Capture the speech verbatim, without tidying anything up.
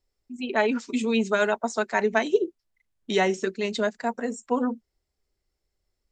E aí o juiz vai olhar para sua cara e vai rir. E aí seu cliente vai ficar preso por